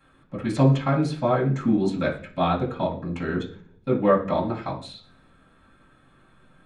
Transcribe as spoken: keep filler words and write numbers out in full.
but we sometimes find tools left by the carpenters that worked on the house.